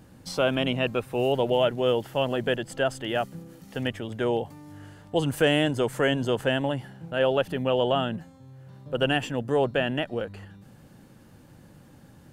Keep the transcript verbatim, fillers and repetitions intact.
So many had before, the wide world finally bet its dusty up to Mitchell's door. Wasn't fans or friends or family, they all left him well alone. But the national broadband network